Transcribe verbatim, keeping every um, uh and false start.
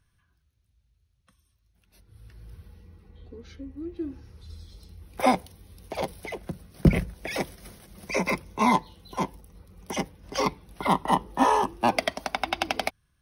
Кушать будем?